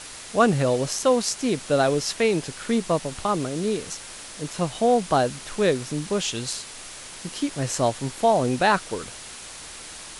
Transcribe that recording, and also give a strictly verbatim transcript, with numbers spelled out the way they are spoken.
One hill was so steep that I was fain to creep up upon my knees, and to hold by the twigs and bushes, to keep myself from falling backward.